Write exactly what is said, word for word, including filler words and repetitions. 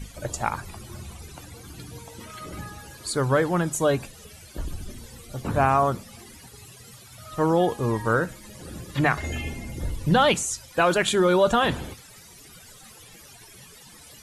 attack. So right when it's like about to roll over. Now. Nice! That was actually really well timed.